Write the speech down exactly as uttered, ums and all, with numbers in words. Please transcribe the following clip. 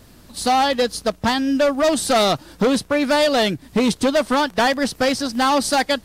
Side, it's the Ponderosa who's prevailing. He's to the front. Diver Space is now second.